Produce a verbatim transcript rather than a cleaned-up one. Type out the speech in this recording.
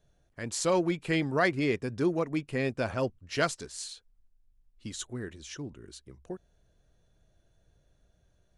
And so we came right here to do what we can to help justice. He squared his shoulders importantly.